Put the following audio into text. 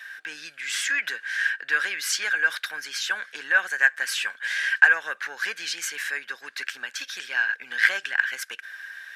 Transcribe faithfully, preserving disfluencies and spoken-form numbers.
pays du Sud de réussir leur transition et leurs adaptations. Alors, pour rédiger ces feuilles de route climatiques, il y a une règle à respecter.